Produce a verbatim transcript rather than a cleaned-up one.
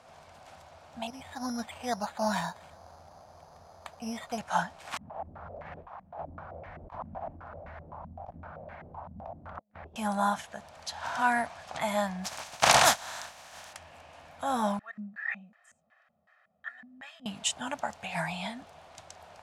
Maybe someone was here before us. You stay put. Peel off the tarp and... Oh, wooden crates. I'm a mage, not a barbarian.